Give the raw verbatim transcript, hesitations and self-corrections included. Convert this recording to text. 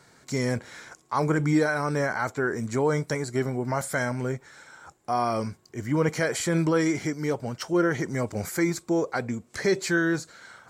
Again, I'm going to be down there after enjoying Thanksgiving with my family. Um, if you want to catch Shinblade, hit me up on Twitter, hit me up on Facebook. I do pictures.